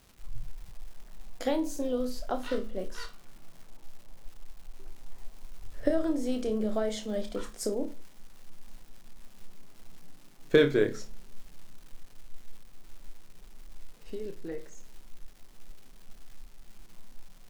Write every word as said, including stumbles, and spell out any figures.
Grenzenlos auf Fullplex. Hören Sie den Geräuschen richtig zu? Fullplex. Vielplex.